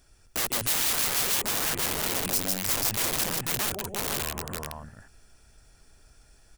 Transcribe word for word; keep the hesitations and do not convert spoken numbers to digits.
Honor.